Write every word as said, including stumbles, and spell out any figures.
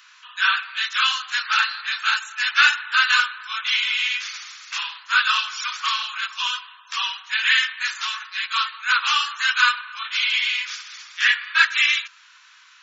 در نجات قلب خسته بر علم کنیم، با تلاش و کار خود خاطر فسردگان رها ز غم کنیم. همتی